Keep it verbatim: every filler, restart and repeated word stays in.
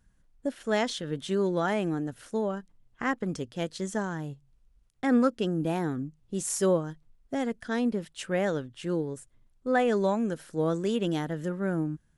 The flash of a jewel lying on the floor happened to catch his eye, and looking down, he saw that a kind of trail of jewels lay along the floor leading out of the room.